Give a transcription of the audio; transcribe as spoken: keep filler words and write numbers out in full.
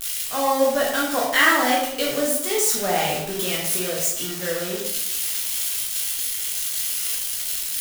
"Oh, but Uncle Alec, it was this way," began Felix eagerly.